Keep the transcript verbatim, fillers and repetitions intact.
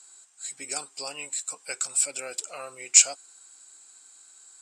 He began planning a Confederate Army chapter.